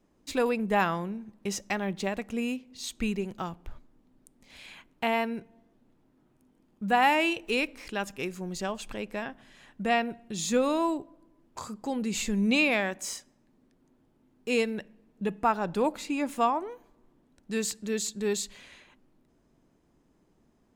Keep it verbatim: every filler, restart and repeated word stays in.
Slowing down is energetically speeding up. En wij, ik, laat ik even voor mezelf spreken, ben zo geconditioneerd in de paradox hiervan. Dus, dus, dus